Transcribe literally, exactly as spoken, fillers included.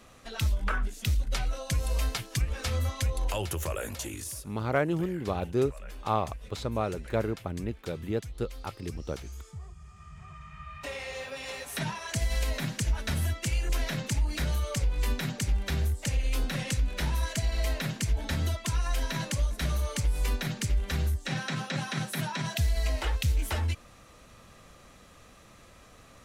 مہرانہِ ہُنٛد وعدٕ آ بہٕ سمبالہٕ گرٕ پننہِ قٲبلیت تہٕ عقلہِ مُطٲبِق۔